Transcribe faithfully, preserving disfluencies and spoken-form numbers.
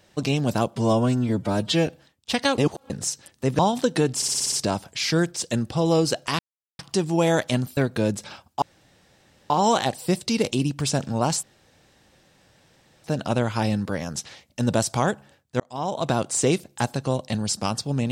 game without blowing your budget? Check out Wins. They've got all the good stuff, shirts and polos, activewear, and their goods, all at fifty to eighty percent less than other high-end brands. And the best part? They're all about safe, ethical, and responsible manufacturing.